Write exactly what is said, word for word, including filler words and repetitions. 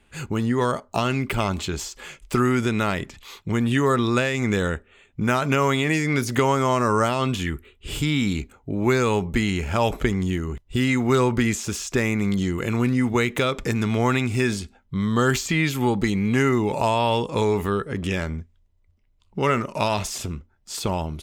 when you are unconscious through the night, when you are laying there, not knowing anything that's going on around you, He will be helping you. He will be sustaining you. And when you wake up in the morning, His mercies will be new all over again. What an awesome Psalms.